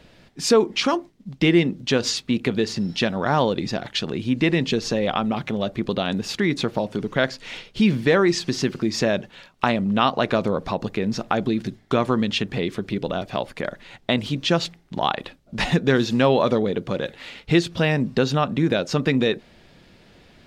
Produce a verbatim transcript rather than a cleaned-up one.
So Trump didn't just speak of this in generalities, actually. He didn't just say, I'm not going to let people die in the streets or fall through the cracks. He very specifically said, I am not like other Republicans. I believe the government should pay for people to have health care. And he just lied. There's no other way to put it. His plan does not do that, something that